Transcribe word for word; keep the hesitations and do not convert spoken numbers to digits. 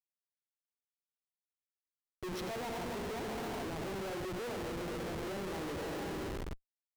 Euskara jakitea lagundu dugu